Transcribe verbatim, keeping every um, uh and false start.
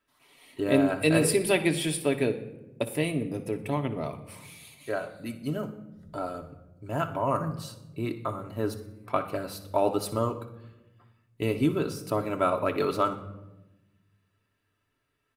And Yeah, and it seems like it's just like a a thing that they're talking about. Yeah, the you know, uh, Matt Barnes, he on his podcast, All the Smoke, yeah, he was talking about like it was on